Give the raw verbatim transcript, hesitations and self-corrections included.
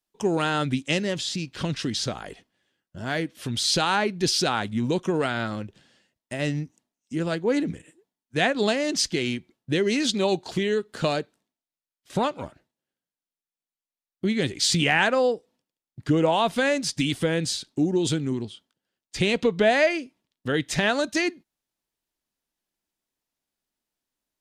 look around the N F C countryside, all right, from side to side, you look around and you're like, wait a minute, that landscape, there is no clear-cut front run. What are you going to say? Seattle, good offense, defense, oodles and noodles. Tampa Bay, very talented.